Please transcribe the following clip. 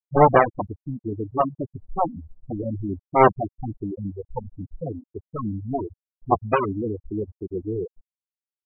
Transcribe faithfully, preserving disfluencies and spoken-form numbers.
Whereabouts of the people is a gracious appointment to one who has served his country in the Republican state for so many years with very little political reward.